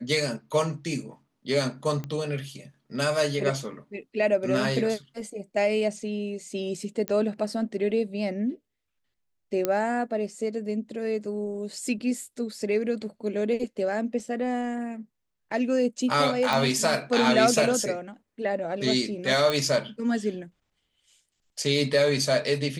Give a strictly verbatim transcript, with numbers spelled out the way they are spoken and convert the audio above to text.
llegan contigo, llegan con tu energía. Nada llega pero, solo. Pero, claro, pero dentro de si está ahí así, si hiciste todos los pasos anteriores bien, te va a aparecer dentro de tu psiquis, tu cerebro, tus colores, te va a empezar a algo de chispa. A, a avisar, por un a lado avisar, que el otro, sí. ¿no? Claro, algo sí, así, ¿no? Te va a avisar. ¿Cómo decirlo? Sí, te va a avisar. Es difícil